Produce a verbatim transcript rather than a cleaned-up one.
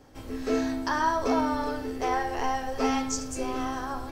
I won't never ever let you down.